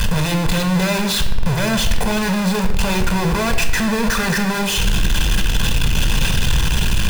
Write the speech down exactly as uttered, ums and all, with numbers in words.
Within ten days, vast quantities of plate were brought to their treasuries.